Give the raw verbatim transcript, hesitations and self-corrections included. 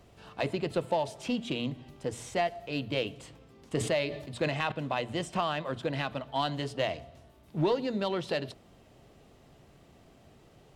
I think it's a false teaching to set a date, to say it's going to happen by this time or it's going to happen on this day. William Miller said it's